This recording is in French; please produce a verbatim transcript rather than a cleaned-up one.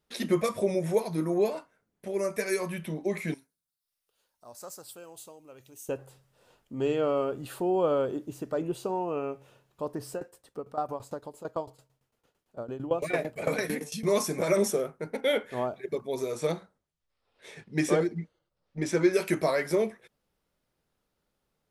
qui peut pas promouvoir de loi pour l'intérieur du tout, aucune. Alors ça, ça se fait ensemble avec les sept. Mais euh, il faut, euh, et, et c'est pas innocent, euh, quand t'es sept, tu peux pas avoir cinquante cinquante. Euh, les lois seront Ouais, bah ouais, promulguées. effectivement, c'est malin ça. Ouais, J'avais pas pensé à ça. Mais ça ouais. veut, mais ça veut dire que par exemple,